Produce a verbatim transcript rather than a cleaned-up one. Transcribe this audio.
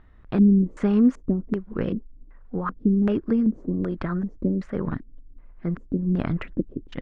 and in the same stealthy way, walking lightly and slowly down the stairs they went, and Stanley entered the kitchen.